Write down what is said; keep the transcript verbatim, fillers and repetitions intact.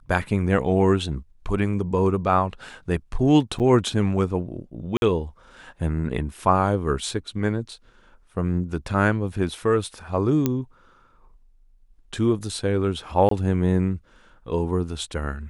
Backing their oars and putting the boat about, they pulled towards him with a will, and in five or six minutes from the time of his first halloo, two of the sailors hauled him in over the stern.